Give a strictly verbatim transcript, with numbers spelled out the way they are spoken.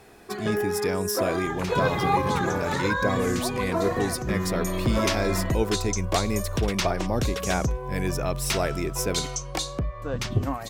E T H is down slightly at one thousand eight hundred ninety-eight dollars, and Ripple's X R P has overtaken Binance Coin by market cap and is up slightly at seventy. The joint.